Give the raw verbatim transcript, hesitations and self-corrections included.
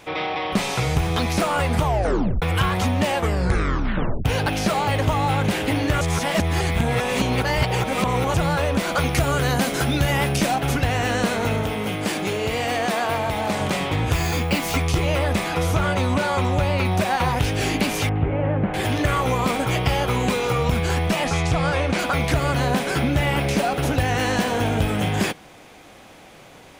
I'm trying hard, I can never. I tried hard enough to say, all the time I'm gonna make a plan. Yeah. If you can't find your own way back, if you can't, no one ever will. This time I'm gonna make a plan.